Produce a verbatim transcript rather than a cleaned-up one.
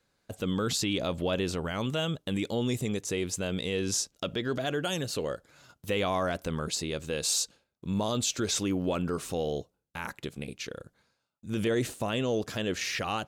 at the mercy of what is around them. And the only thing that saves them is a bigger, badder dinosaur. They are at the mercy of this monstrously wonderful act of nature. The very final kind of shot